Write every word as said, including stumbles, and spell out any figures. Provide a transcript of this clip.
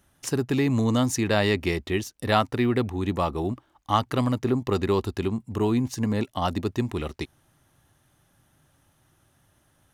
മത്സരത്തിലെ മൂന്നാം സീഡായ ഗേറ്റേഴ്സ് രാത്രിയുടെ ഭൂരിഭാഗവും ആക്രമണത്തിലും പ്രതിരോധത്തിലും ബ്രൂയിൻസിനുമേൽ ആധിപത്യം പുലർത്തി.